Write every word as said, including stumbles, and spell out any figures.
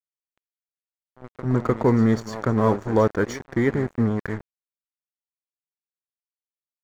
на каком месте канал влад а четыре в мире